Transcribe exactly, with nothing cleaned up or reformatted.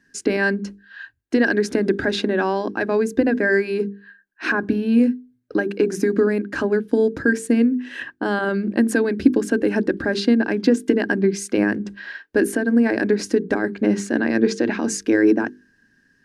understand, didn't understand depression at all. I've always been a very happy, like exuberant, colorful person. Um, and so when people said they had depression, I just didn't understand. But suddenly I understood darkness, and I understood how scary that